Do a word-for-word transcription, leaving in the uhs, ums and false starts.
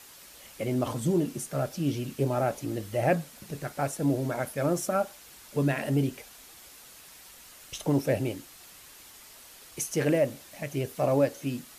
يعني المخزون الاستراتيجي الإماراتي من الذهب تتقاسمه مع فرنسا ومع أمريكا، باش تكونوا فاهمين. استغلال هذه الثروات في